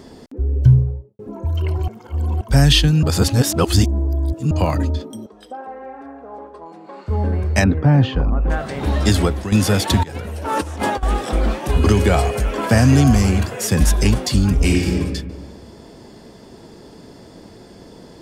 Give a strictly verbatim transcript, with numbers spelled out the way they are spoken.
Passion versus necessity in part. And passion is what brings us together. Brugal, family made since eighteen eighty-eight.